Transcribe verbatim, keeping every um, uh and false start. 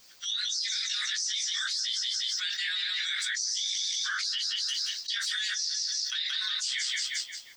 Once you have received mercy, but now you have received mercy. Dear friends, I want you.